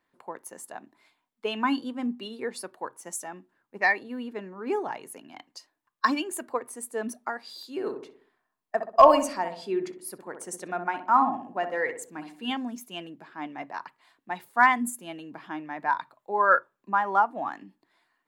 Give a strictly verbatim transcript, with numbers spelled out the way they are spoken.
support system. They might even be your support system without you even realizing it. I think support systems are huge. I've always had a huge support system of my own, whether it's my family standing behind my back, my friends standing behind my back, or my loved one.